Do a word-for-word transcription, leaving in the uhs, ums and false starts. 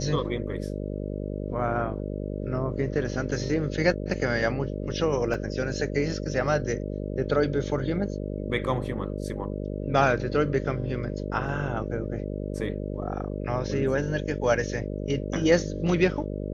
sí. Greenpeace. Wow, no, qué interesante. Sí, fíjate que me llama mucho la atención ese que dices que se llama de Detroit Before Humans. Become Human, Simón. No, Detroit Become Humans. Ah, ok, ok. Sí. Wow, no, sí, voy a tener que jugar ese. ¿Y, y es muy viejo?